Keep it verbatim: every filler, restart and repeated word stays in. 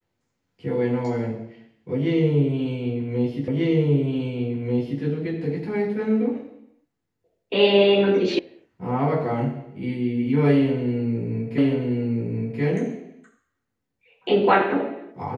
Qué bueno, weón. Oye, me dijiste, oye, me dijiste tú que, ¿qué estabas estudiando? Eh, nutrición. Ah, bacán. ¿Y iba ahí en qué, en qué año? En cuarto. Ah,